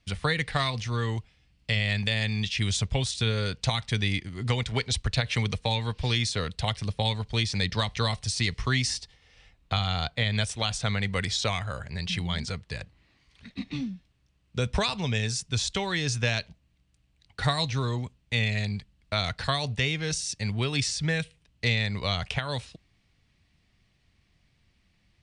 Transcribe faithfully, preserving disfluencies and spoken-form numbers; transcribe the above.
was afraid of Carl Drew, and then she was supposed to talk to the go into witness protection with the Fall River Police or talk to the Fall River Police, and they dropped her off to see a priest, uh, and that's the last time anybody saw her, and then she winds up dead. The problem is, the story is that Carl Drew and uh, Carl Davis and Willie Smith and uh, Carol